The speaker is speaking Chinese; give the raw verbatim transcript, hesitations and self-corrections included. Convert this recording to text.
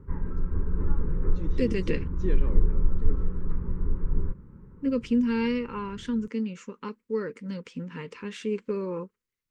具体对对对，介绍一下吗？这个平台。那个平台啊，上次跟你说 Upwork 那个平台，它是一个